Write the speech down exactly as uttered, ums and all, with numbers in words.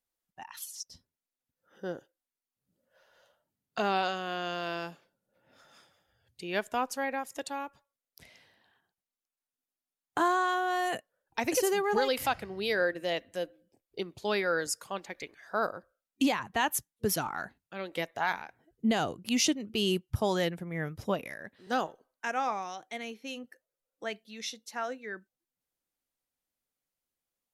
best? Huh. Uh, do you have thoughts right off the top? Uh, I think so it's they were really like, fucking weird that the employer is contacting her. Yeah, that's bizarre. I don't get that. No, you shouldn't be pulled in from your employer. No. At all. And I think, like, you should tell your